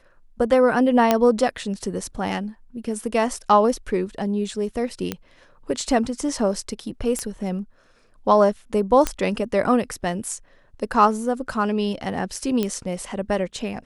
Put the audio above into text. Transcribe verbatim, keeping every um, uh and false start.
But there were undeniable objections to this plan, because the guest always proved unusually thirsty, which tempted his host to keep pace with him, while if they both drank at their own expense, the causes of economy and abstemiousness had a better chance.